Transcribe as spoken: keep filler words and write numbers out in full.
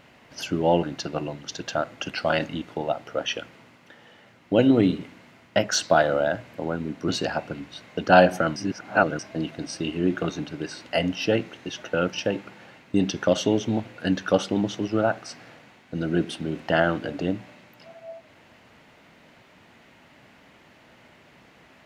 through all into the lungs to, to try and equal that pressure. When we expire air, or when we breathe, it happens, the diaphragm is callous, and you can see here it goes into this N shape, this curved shape. The intercostals, intercostal muscles relax, and the ribs move down and in.